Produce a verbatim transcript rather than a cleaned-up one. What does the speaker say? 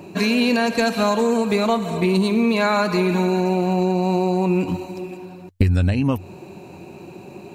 In the name of